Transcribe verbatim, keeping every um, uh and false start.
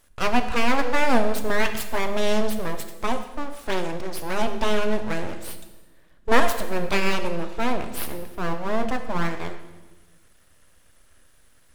Every pair of bones marks for a man's most faithful friend is laid down at last. Most of them died in the furnace and for want of water.